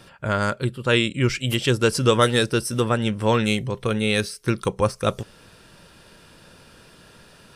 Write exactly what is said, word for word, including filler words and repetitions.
I tutaj już idziecie zdecydowanie, zdecydowanie wolniej, bo to nie jest tylko płaska